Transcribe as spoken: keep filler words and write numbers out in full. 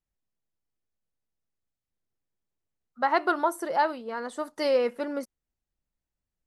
بحب المصري قوي يعني. شفت فيلم